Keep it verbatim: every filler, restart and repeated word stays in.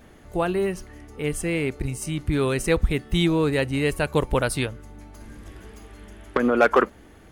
¿Cuál es ese principio, ese objetivo de allí de esta corporación? Bueno, la corporación